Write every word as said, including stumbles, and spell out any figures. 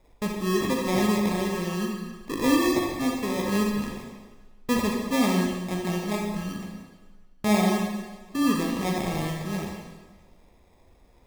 If you defend an idea, the internet has created is a friend of my husband, and he will have an idea.